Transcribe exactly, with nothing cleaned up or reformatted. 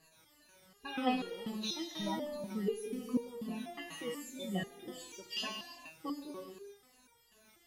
Par ailleurs, dans chaque membre, vous laissez des commentaires accessibles à tous sur chaque photo.